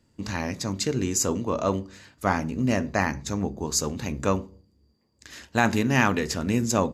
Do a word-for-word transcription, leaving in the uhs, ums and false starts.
thái trong triết lý sống của ông và những nền tảng cho một cuộc sống thành công. Làm thế nào để trở nên giàu